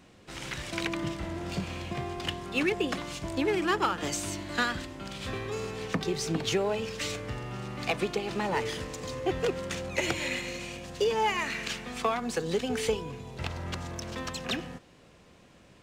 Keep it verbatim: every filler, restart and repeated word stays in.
You really, you really love all this, huh? It gives me joy every day of my life. Yeah, farm's a living thing.